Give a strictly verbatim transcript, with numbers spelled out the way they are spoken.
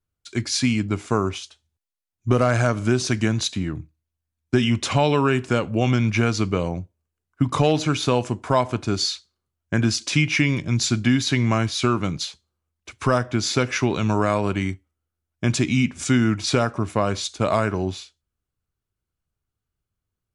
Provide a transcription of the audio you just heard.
exceed the first. But I have this against you, that you tolerate that woman Jezebel, who calls herself a prophetess and is teaching and seducing my servants to practice sexual immorality and to eat food sacrificed to idols.